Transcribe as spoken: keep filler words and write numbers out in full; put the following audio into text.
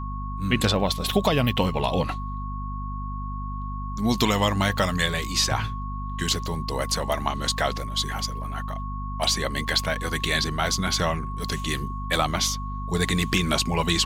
Mm. Mitä sä vastaisit? Kuka Jani Toivola on? No, mulla tulee varmaan ekana mieleen isä. Kyllä se tuntuu, että se on varmaan myös käytännössä ihan sellainen aika asia, minkä sitä jotenkin ensimmäisenä se on jotenkin elämässä kuitenkin niin pinnas. Mulla on viisi